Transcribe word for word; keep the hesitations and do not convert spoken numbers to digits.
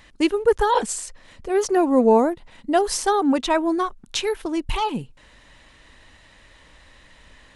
Leave him with us. There is no reward, no sum which I will not cheerfully pay."